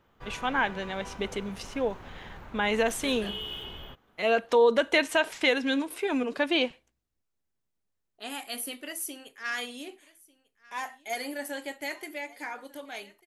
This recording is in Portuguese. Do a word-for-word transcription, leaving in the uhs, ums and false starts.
apaixonada, né? O S B T me viciou. Mas Pois assim, é. era toda terça-feira o mesmo filme, nunca vi. É, é sempre assim. Aí a- era engraçado que até a T V a cabo também.